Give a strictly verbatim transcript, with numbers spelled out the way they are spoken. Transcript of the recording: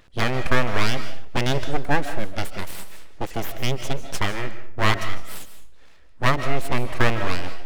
Young Paul White went into the Broadfoot business with his ancient tower, Rogers. Rogers and Conway